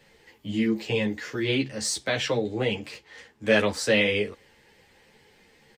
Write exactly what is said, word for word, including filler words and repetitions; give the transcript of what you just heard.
you can create a special link that'll say